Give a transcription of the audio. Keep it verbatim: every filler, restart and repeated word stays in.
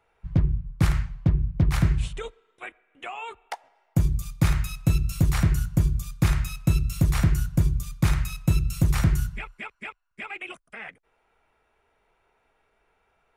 Stupid dog! Yep, yep, yep, you made me look bad.